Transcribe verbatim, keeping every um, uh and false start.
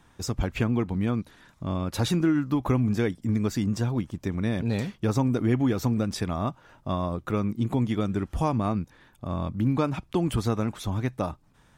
에서 발표한 걸 보면 어, 자신들도 그런 문제가 있는 것을 인지하고 있기 때문에 네. 여성 외부 여성단체나 어, 그런 인권기관들을 포함한 어, 민관 합동조사단을 구성하겠다.